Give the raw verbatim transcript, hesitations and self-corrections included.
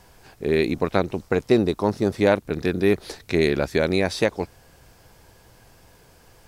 eh, y por tanto pretende concienciar, pretende que la ciudadanía sea consciente